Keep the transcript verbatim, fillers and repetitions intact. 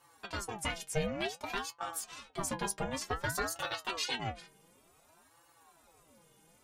zweitausendsechzehn nicht rechtens. Das hat das Bundesverfassungsgericht entschieden.